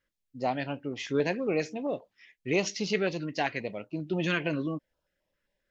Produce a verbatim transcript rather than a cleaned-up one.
যে আমি এখন একটু শুয়ে থাকবো, রেস্ট নেব। রেস্ট হিসেবে হচ্ছে তুমি চা খেতে পারো। কিন্তু তুমি যখন একটা নতুন